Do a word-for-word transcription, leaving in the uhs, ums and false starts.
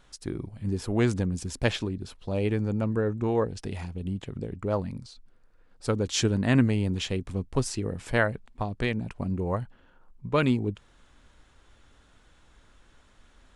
to, and this wisdom is especially displayed in the number of doors they have in each of their dwellings, so that should an enemy in the shape of a pussy or a ferret pop in at one door, Bunny would